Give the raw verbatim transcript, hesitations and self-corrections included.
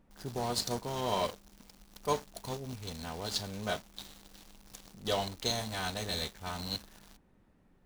คือบอสเขาก็ก็เขาคงเห็นนะว่าฉันแบบยอมแก้งานได้หลายๆครั้ง